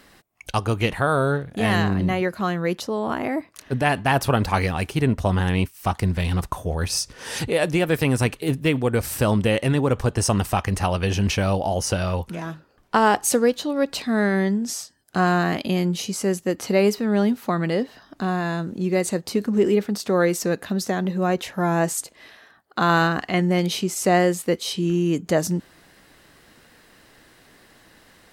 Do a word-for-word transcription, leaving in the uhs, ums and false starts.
I'll go get her. Yeah, and now you're calling Rachel a liar? That That's what I'm talking about. Like, he didn't pull him out of any fucking van, of course. Yeah, the other thing is, like, if they would have filmed it, and they would have put this on the fucking television show also. Yeah. Uh, so Rachel returns, uh, and she says that today's been really informative. Um, you guys have two completely different stories, so it comes down to who I trust. Uh, and then she says that she doesn't